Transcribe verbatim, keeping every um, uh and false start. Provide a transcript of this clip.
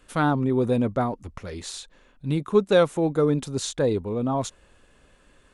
family were then about the place, and he could therefore go into the stable and ask